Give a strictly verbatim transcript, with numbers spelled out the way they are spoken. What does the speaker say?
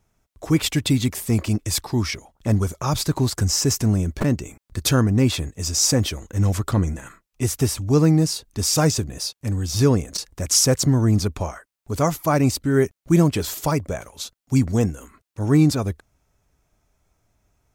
Quick strategic thinking is crucial, and with obstacles consistently impending, determination is essential in overcoming them. It's this willingness, decisiveness, and resilience that sets Marines apart. With our fighting spirit, we don't just fight battles, we win them. Marines are the